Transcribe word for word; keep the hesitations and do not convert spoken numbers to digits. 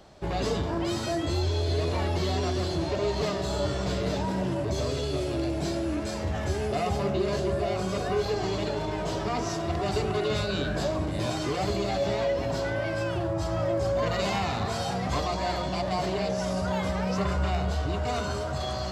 Kemudian ada Sugerejo, kemudian juga berbujuk khas Kabupaten Banyuwangi, luar biasa. Korea memakai tata rias serta hitam